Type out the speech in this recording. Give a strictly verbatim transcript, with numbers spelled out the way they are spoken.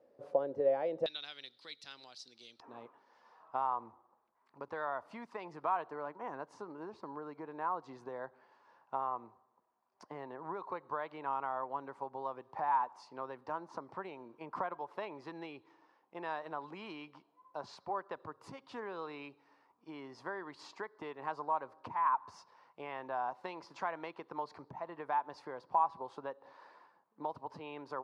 fun today. I intend on having a great time watching the game tonight. Um, but there are a few things about it that were like, man, that's some, there's some really good analogies there. Um, and real quick bragging on our wonderful, beloved Pats. You know, they've done some pretty incredible things in the in a in a league, a sport that particularly is very restricted and has a lot of caps and uh, things to try to make it the most competitive atmosphere as possible so that multiple teams are